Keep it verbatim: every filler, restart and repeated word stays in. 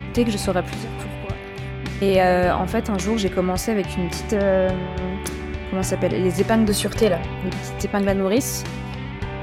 que je saurais plus dire pourquoi. Et euh, en fait, un jour, j'ai commencé avec une petite... Euh, comment ça s'appelle ? Les épingles de sûreté, là. Les petites épingles à nourrice.